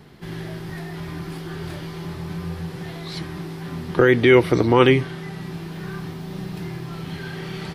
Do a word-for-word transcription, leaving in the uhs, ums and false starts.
Great deal for the money.